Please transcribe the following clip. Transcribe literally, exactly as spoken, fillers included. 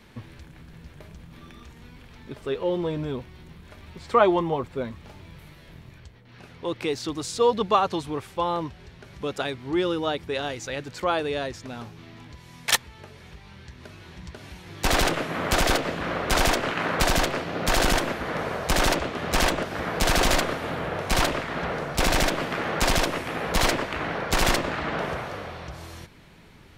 If they only knew. Let's try one more thing. Okay, so the soda bottles were fun, but I really like the ice. I had to try the ice now.